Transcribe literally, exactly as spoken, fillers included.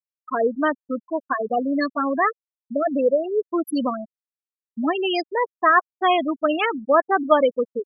खरिदमा छुटको फाइदा लिन पाउँदा म धेरै खुसी भएँ। मैले यसमा सात सय रुपैयाँ बचत गरेको छु।